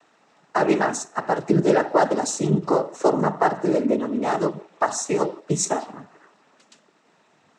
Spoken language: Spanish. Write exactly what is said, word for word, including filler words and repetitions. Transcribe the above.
Además, a partir de la cuadra cinco forma parte del denominado Paseo Pizarro.